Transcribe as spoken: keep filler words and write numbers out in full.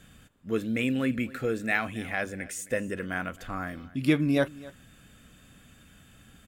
was mainly because now he has an extended amount of time. You give him the